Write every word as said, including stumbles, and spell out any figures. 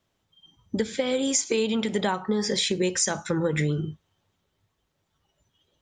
The fairies fade into the darkness as she wakes up from her dream.